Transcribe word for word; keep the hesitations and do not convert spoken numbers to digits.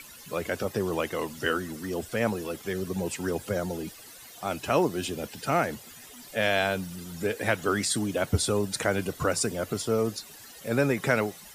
Like, I thought they were like a very real family. Like, they were the most real family on television at the time. And they had very sweet episodes, kind of depressing episodes. And then they kind of